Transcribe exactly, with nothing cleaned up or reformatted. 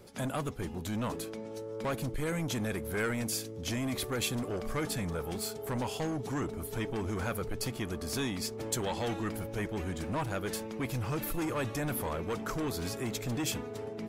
and other people do not. By comparing genetic variants, gene expression or protein levels from a whole group of people who have a particular disease to a whole group of people who do not have it, we can hopefully identify what causes each condition.